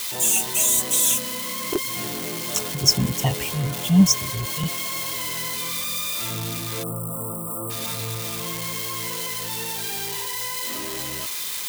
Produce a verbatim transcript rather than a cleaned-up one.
Just gonna tap here just a little bit.